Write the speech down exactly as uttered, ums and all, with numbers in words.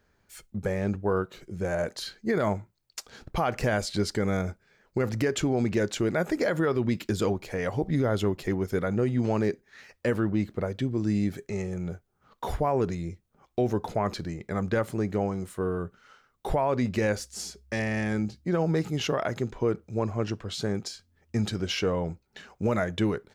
band work that, you know, the podcast just gonna, we have to get to it when we get to it. And I think every other week is okay. I hope you guys are okay with it. I know you want it every week, but I do believe in quality over quantity. And I'm definitely going for quality guests and, you know, making sure I can put one hundred percent into the show when I do it.